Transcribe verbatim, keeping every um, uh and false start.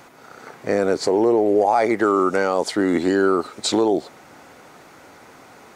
and it's a little wider now through here. It's a little